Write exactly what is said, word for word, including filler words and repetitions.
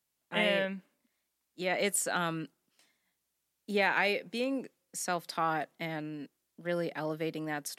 And I, yeah, it's, um, yeah, I, being self-taught and really elevating that